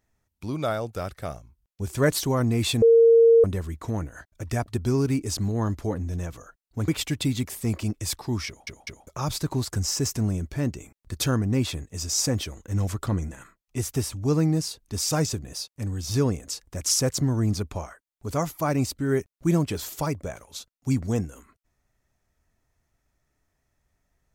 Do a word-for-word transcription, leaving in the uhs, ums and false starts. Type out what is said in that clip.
Blue Nile dot com. With threats to our nation on every corner, adaptability is more important than ever. When quick strategic thinking is crucial, obstacles consistently impending, determination is essential in overcoming them. It's this willingness, decisiveness, and resilience that sets Marines apart. With our fighting spirit, we don't just fight battles, we win them.